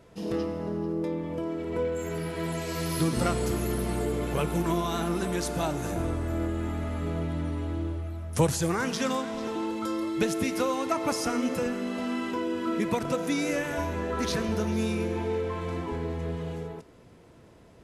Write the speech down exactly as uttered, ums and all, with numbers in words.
D'un tratto qualcuno alle mie spalle, forse un angelo vestito da passante, mi portò via dicendomi: